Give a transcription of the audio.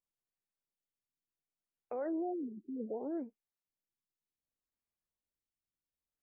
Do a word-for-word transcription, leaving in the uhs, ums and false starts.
Oi, tudo bom?